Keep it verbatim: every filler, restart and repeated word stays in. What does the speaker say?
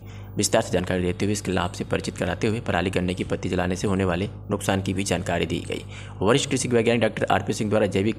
विस्तार से जानकारी देते हुए इसके लाभ से परिचित कराते हुए पराली गन्ने की पत्ती जलाने से होने वाले नुकसान की भी जानकारी दी गई। वरिष्ठ कृषि वैज्ञानिक डॉक्टर आर पी सिंह द्वारा जैविक